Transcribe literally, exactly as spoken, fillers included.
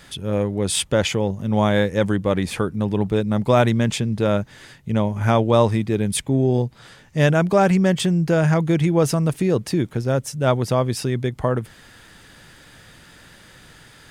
uh, was special and why everybody's hurting a little bit. And I'm glad he mentioned, uh, you know, how well he did in school. And I'm glad he mentioned uh, how good he was on the field, too, because that's that was obviously a big part of